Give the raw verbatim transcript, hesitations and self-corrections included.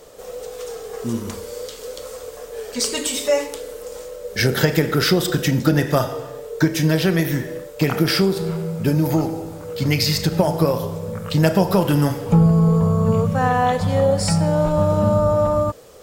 Hmm. Qu'est-ce que tu fais? Je crée quelque chose que tu ne connais pas, que tu n'as jamais vu. Quelque chose de nouveau, qui n'existe pas encore, qui n'a pas encore de nom.